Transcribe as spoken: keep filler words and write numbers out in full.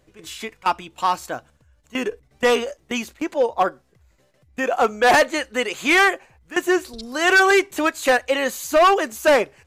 shit copy pasta. Dude, they, these people are, dude, imagine, dude, here, this is literally Twitch chat. It is so insane.